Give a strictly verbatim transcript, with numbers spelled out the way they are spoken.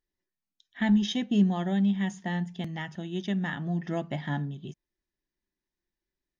همیشه بیمارانی هستند که نتایج معمول را به هم می‌ریزند.